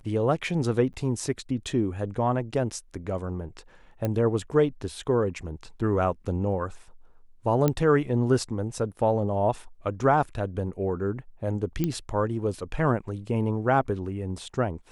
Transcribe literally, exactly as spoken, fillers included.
The elections of eighteen sixty-two had gone against the government, and there was great discouragement throughout the North. Voluntary enlistments had fallen off, a draft had been ordered, and the peace party was apparently gaining rapidly in strength.